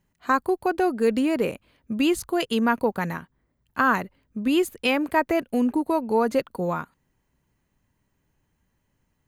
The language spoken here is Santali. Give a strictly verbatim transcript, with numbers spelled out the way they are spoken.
ᱦᱟᱠᱩ ᱠᱚᱫᱚ ᱜᱟᱹᱰᱭᱟᱹ ᱨᱮ ᱵᱤᱥ ᱠᱚ ᱮᱢᱟ ᱠᱚ ᱠᱟᱱᱟ ᱟᱨ ᱵᱤᱥ ᱮᱢ ᱠᱟᱛᱮᱫ ᱩᱱᱠᱩ ᱠᱚ ᱜᱚᱡ ᱮᱫ ᱠᱚᱣᱟ ᱾